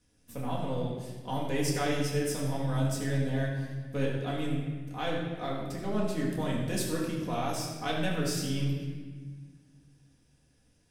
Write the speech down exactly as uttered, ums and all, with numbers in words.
phenomenal on-base guy. He's hit some home runs here and there. But, I mean, I, I to go on to your point, this rookie class, I've never seen